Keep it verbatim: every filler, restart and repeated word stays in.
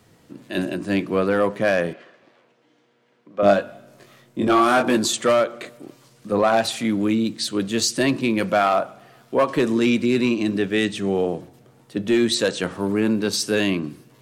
and, and think, well, they're okay. But, you know, I've been struck the last few weeks with just thinking about what could lead any individual to do such a horrendous thing.